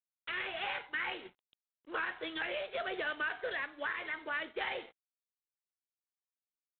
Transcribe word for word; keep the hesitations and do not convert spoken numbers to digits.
Ai ép mày? Mệt thì nghỉ chứ bây giờ mệt cứ làm hoài làm hoài chi?